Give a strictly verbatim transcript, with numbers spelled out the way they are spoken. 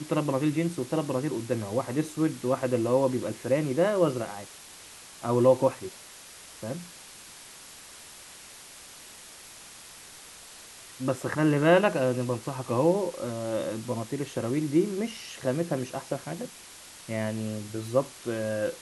تلات بناطيل جينز وتلات بناطيل قدامي، واحد اسود وواحد اللي هو بيبقى الفراني ده وازرق عادي او اللي هو كحلي، فاهم؟ بس خلي بالك انا بنصحك اهو، آه، البناطيل الشراويل دي مش خامتها مش احسن حاجه يعني بالظبط. آه،